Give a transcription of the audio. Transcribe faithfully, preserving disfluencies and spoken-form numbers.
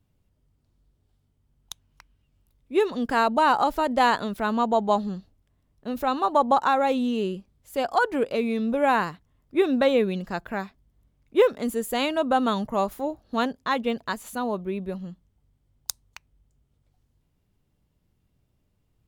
Wim nkaabɔ a ɔfa da a mframa bɔbɔ ho. Mframa bɔbɔ ara yie. Sɛ oduru ewimbere a, wim bɛyɛ win kakra. Wim nsesɛe no bɛma nkurɔfo hɔn adwen asesa wɔ biribi ho.